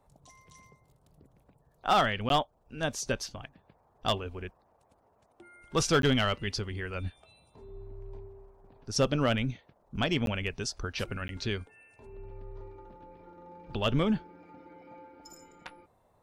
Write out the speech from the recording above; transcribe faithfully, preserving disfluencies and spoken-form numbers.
Alright, well, that's that's fine. I'll live with it. Let's start doing our upgrades over here, then. This up and running. Might even want to get this perch up and running, too. Blood Moon?